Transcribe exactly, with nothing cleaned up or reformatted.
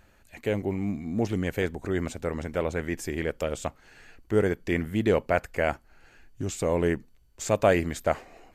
ehkä jonkun muslimien Facebook-ryhmässä törmäsin tällaiseen vitsiin hiljattain, jossa pyöritettiin videopätkää, jossa oli sata ihmistä